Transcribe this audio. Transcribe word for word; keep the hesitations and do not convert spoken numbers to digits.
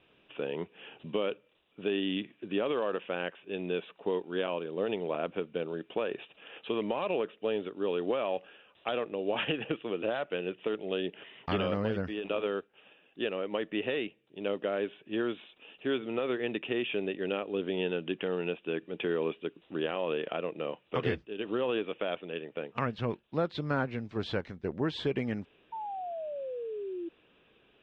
thing. But the the other artifacts in this, quote, reality learning lab have been replaced. So the model explains it really well. I don't know why this would happen. It certainly, you I don't know, know it either. might be another, you know, it might be, hey, you know, guys, here's here's another indication that you're not living in a deterministic, materialistic reality. I don't know. But okay. it, it really is a fascinating thing. All right, so let's imagine for a second that we're sitting in